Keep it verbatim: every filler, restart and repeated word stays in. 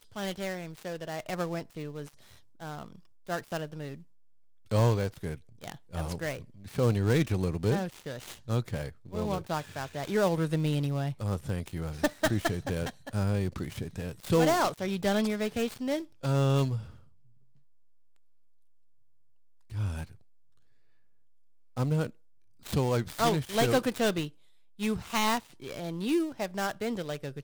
planetarium show that I ever went to was um, Dark Side of the Moon. Oh, that's good. Yeah, that uh, was great. Showing your age a little bit. Oh, shush. Okay. Well, we won't talk about that. You're older than me anyway. Oh, thank you. I appreciate that. I appreciate that. So, what else? Are you done on your vacation then? Um, God. I'm not. So I've finished. Oh, Lake show. Okeechobee. You have, and you have not been to Lake Okeechobee.